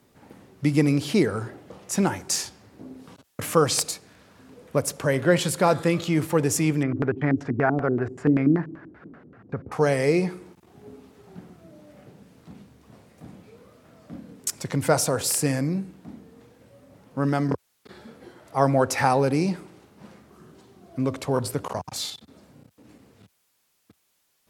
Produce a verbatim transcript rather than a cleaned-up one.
beginning here tonight. But first, let's pray. Gracious God, thank you for this evening, for the chance to gather, to sing, to pray, to confess our sin, remember our mortality, and look towards the cross.